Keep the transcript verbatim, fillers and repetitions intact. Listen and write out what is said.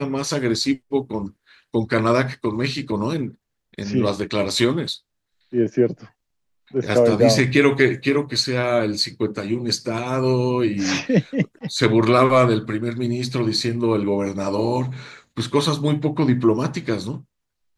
más agresivo con, con Canadá que con México, ¿no? En, en sí. las declaraciones. Sí, es cierto. Hasta dice, quiero que, quiero que sea el cincuenta y un estado, y se burlaba del primer ministro diciendo el gobernador, pues cosas muy poco diplomáticas, ¿no?